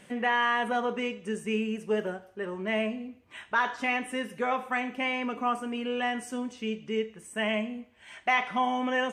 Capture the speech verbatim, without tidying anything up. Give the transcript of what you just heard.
Dies of a big disease with a little name. By chance his girlfriend came across a needle and soon she did the same. Back home, little